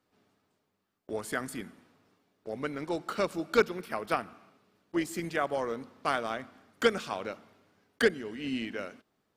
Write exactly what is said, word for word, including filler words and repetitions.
我相信，我们能够克服各种挑战，为新加坡人带来更好的、更有意义的